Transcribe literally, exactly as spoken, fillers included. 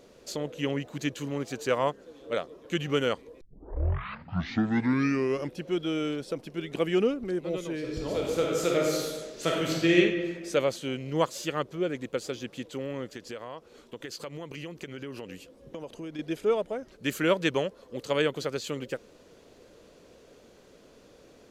qui ont écouté tout le monde, et cetera. Voilà, que du bonheur. Ça va donner euh, un petit peu de, c'est un petit peu gravillonneux, mais bon, non, non, c'est... Non, ça, ça, ça va s'incruster, ça va se noircir un peu avec des passages des piétons, et cetera. Donc elle sera moins brillante qu'elle ne l'est aujourd'hui. On va retrouver des, des fleurs après ? Des fleurs, des bancs. On travaille en concertation avec le quartier.